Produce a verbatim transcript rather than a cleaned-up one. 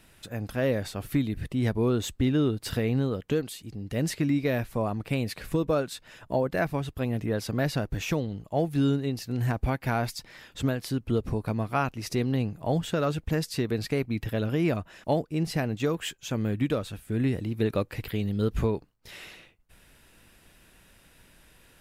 Andreas og Philip, de har både spillet, trænet og dømt i den danske liga for amerikansk fodbold, og derfor så bringer de altså masser af passion og viden ind til den her podcast, som altid byder på kammeratlig stemning, og så er der også plads til venskabelige drillerier og interne jokes, som lyttere selvfølgelig alligevel godt kan grine med på.